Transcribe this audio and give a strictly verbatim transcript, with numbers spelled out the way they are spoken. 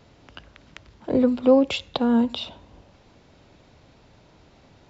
люблю читать